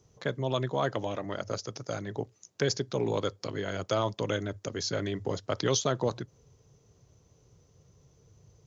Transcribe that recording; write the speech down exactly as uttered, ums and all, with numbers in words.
että me ollaan niin kuin aika varmoja tästä, että tämä niin kuin, testit on luotettavia ja tämä on todennettavissa ja niin poispäin. Että jossain kohti